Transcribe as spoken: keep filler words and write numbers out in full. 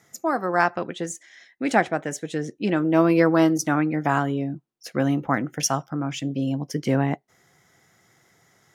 It's more of a wrap up, which is, we talked about this, which is, you know, knowing your wins, knowing your value. It's really important for self-promotion, being able to do it.